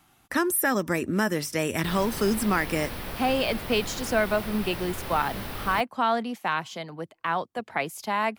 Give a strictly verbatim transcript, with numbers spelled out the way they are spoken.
Come celebrate Mother's Day at Whole Foods Market. Hey, it's Paige DeSorbo from Giggly Squad. High quality fashion without the price tag.